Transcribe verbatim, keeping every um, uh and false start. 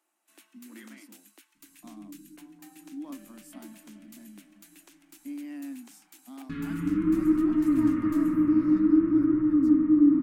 What do you mean? Um, love her sign for the menu. And um, I think